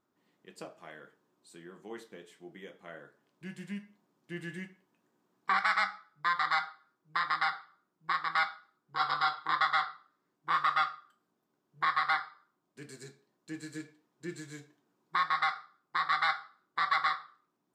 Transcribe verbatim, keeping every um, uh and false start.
it's up higher, so your voice pitch will be up higher. Do do do do do do.